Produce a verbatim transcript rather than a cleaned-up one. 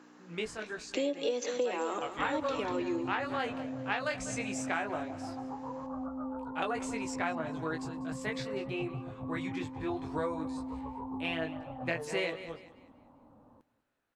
misunderstanding. Tiếp theo, I tell you. I like I like City Skylines. I like City Skylines, where it's essentially a game where you just build roads and that's it.